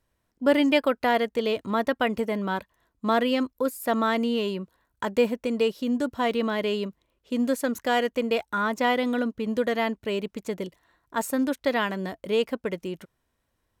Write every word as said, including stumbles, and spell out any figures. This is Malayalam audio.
അക്ബറിന്റെ കൊട്ടാരത്തിലെ മതപണ്ഡിതന്മാർ മറിയം ഉസ് സമാനിയെയും അദ്ദേഹത്തിന്റെ ഹിന്ദു ഭാര്യമാരെയും ഹിന്ദുസംസ്കാരത്തിന്റെ ആചാരങ്ങളും പിന്തുടരാൻ പ്രേരിപ്പിച്ചതിൽ അസന്തുഷ്ടരാണെന്ന് രേഖപ്പെടുത്തിയിട്ടുണ്ട്.